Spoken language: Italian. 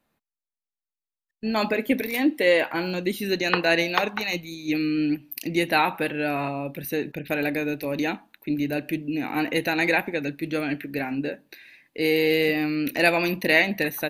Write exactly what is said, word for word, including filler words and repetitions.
No, perché praticamente hanno deciso di andare in ordine di, mh, di età per, uh, per se- per fare la graduatoria, quindi dal più, a- età anagrafica dal più giovane al più grande. E, mh, eravamo in tre interessati